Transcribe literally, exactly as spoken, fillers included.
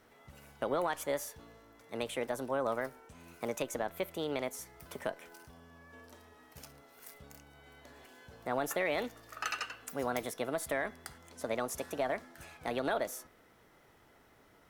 But we'll watch this and make sure it doesn't boil over, and it takes about fifteen minutes to cook. Now once they're in, we want to just give them a stir so they don't stick together. Now you'll notice